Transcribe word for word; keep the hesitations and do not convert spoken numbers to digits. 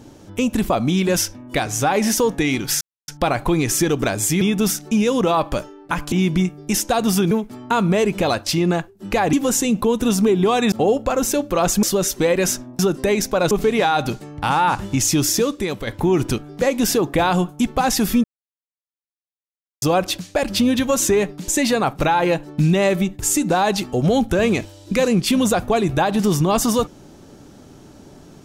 entre famílias, casais e solteiros, para conhecer o Brasil e Europa, Caribe, Estados Unidos, América Latina, Caribe. Você encontra os melhores ou para o seu próximo, suas férias, os hotéis para o seu feriado. Ah, e se o seu tempo é curto, pegue o seu carro e passe o fim de resort pertinho de você, seja na praia, neve, cidade ou montanha. Garantimos a qualidade dos nossos hotéis.